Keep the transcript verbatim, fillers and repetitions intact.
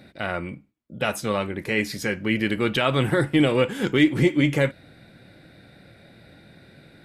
Um, that's no longer the case. She said, we did a good job on her. You know, we, we, we kept